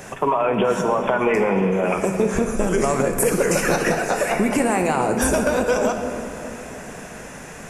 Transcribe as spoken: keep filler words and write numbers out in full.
For my own joke for my family, then yeah. Love it. We can hang out.